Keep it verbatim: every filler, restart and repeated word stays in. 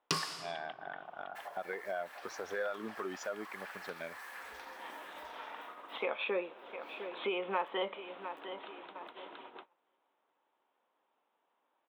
a, a, a, a pues hacer algo improvisado y que no funcionara. Sí, sí, sí, sí, it's not sick, it's not sick, it's not sick.